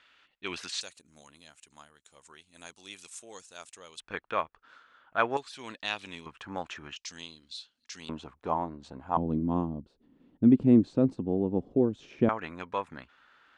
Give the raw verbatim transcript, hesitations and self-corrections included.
It was the second morning after my recovery, and I believe the fourth after I was picked up. I woke through an avenue of tumultuous dreams, dreams of guns and howling mobs, and became sensible of a horse shouting above me.